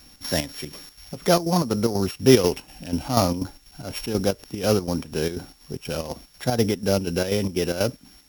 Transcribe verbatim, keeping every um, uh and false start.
fancy. I've got one of the doors built and hung. I've still got the other one to do, which I'll try to get done today and get up.